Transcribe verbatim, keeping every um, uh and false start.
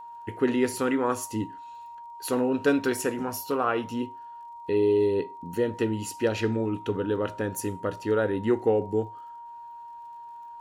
e quelli che sono rimasti, sono contento che sia rimasto Lighty, e ovviamente mi dispiace molto per le partenze in particolare di Okobo,